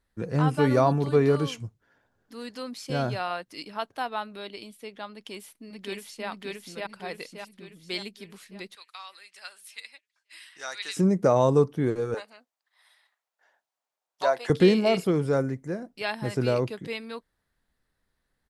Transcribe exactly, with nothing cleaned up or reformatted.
Ve Aa, Enzo ben onu yağmurda yarış duydum. mı? Duyduğum şey Yani ya. T- Hatta ben böyle Instagram'da kesitini görüp şey yapmıştım, böyle kaydetmiştim. Belli ki bu filmde çok ağlayacağız diye. Ya Öyle. kesinlikle ağlatıyor, evet. O Ya peki köpeğin e, varsa özellikle, yani hani mesela bir o kö- köpeğim yok.